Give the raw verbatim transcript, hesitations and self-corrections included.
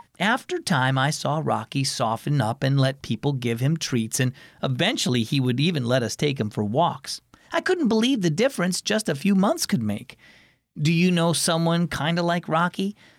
After time, I saw Rocky soften up and let people give him treats, and eventually he would even let us take him for walks. I couldn't believe the difference just a few months could make. Do you know someone kind of like Rocky?